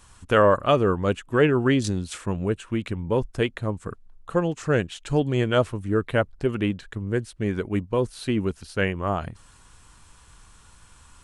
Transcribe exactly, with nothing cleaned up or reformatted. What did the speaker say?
There are other, much greater reasons from which we can both take comfort. Colonel Trench told me enough of your captivity to convince me that we both see with the same eye.